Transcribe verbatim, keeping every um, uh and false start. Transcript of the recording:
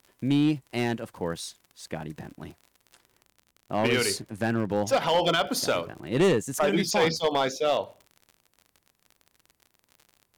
me, and, of course, Scotty Bentley. Always Beauty. Venerable. It's a hell of an episode. It is. It's going to be fun. I do say so myself.